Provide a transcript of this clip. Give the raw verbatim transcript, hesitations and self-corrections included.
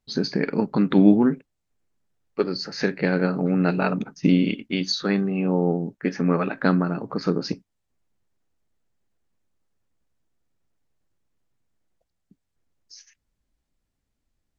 pues, este, o con tu Google puedes hacer que haga una alarma así y suene o que se mueva la cámara o cosas así.